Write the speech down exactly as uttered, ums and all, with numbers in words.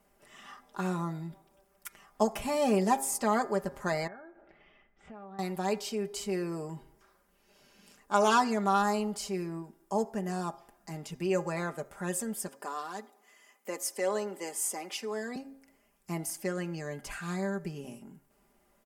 Um, okay, let's start with a prayer. So I invite you to allow your mind to open up and to be aware of the presence of God that's filling this sanctuary and filling your entire being.